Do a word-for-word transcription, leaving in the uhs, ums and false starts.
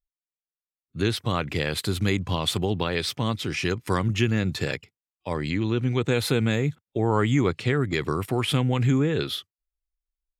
This podcast is made possible by a sponsorship from Genentech. Are you living with S M A, or are you a caregiver for someone who is?